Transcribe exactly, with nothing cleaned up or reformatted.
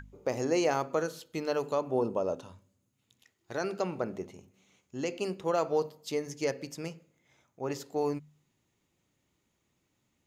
पहले यहाँ पर स्पिनरों का बोलबाला था, रन कम बनते थे, लेकिन थोड़ा बहुत चेंज किया पिच में और इसको